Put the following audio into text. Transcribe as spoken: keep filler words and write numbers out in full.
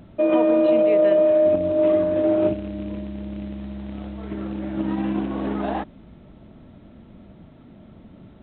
Hoping to do this.